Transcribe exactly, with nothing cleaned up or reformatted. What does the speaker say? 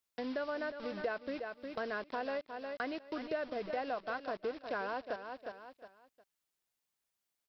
नंदवनात विद्यापीठ, अनाथालय आणि कुड्ड्या भेड्ड्या लोकां खातीर शाळा आसा।